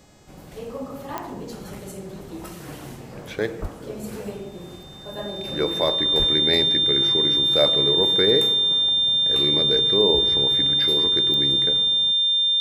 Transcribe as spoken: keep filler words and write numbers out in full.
E con Cofferati invece vi siete sentiti? Sì. Che vi siete detti? Cosa ne dite? Gli ho fatto i complimenti per il suo risultato alle europee e lui mi ha detto sono fiducioso che tu vinca.